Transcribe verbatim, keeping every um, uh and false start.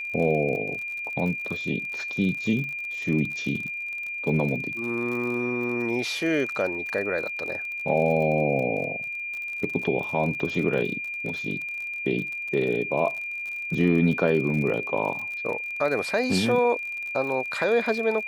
おー、半年、月いち、週いち、どんなもんでいい？うーん、にしゅうかんにいっかいぐらいだったね。あー、ってことは半年ぐらい、もし行っていってば、じゅうにかいぶんぐらいか。そう。あ、でも最初、うん、あの、通い始めの